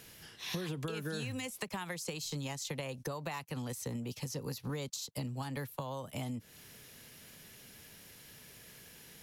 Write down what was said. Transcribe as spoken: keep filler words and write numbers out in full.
Where's a burger? If you missed the conversation yesterday, go back and listen because it was rich and wonderful and